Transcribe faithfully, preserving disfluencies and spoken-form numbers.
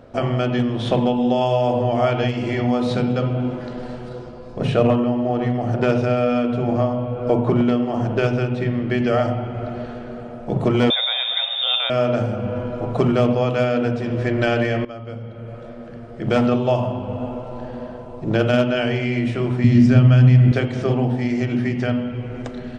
محمد صلى الله عليه وسلم وشر الأمور محدثاتها وكل محدثة بدعة وكل ضلالة وكل ضلالة في النار. أما بعد، عباد الله، إننا نعيش في زمن تكثر فيه الفتن